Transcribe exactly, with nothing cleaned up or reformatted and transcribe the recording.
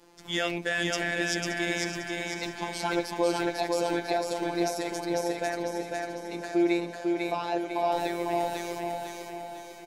Young band is in the game, the game, impulsion, explosion, explosion, cast twenty-six, including, including, five, all new, all new.